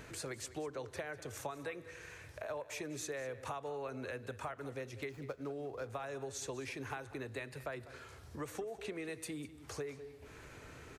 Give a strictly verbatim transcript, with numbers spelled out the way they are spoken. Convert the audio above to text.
have explored alternative funding options, uh, Pavel and uh, Department of Education, but no uh, viable solution has been identified. Refoe Community Play